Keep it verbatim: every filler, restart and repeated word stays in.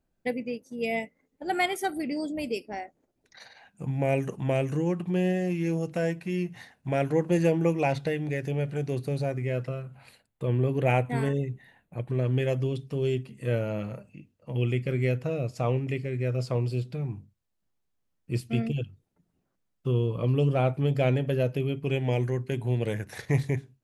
भी देखी है, मतलब मैंने सब वीडियोस में ही देखा है। माल माल रोड में ये होता है कि माल रोड में जब हम लोग लास्ट टाइम गए थे, मैं अपने दोस्तों के साथ गया था। तो हम लोग रात में हाँ। अपना मेरा दोस्त तो एक अ, वो लेकर गया था, साउंड लेकर गया था, साउंड सिस्टम, हम्म। स्पीकर। तो हम लोग रात में गाने बजाते हुए पूरे माल रोड पे घूम रहे थे।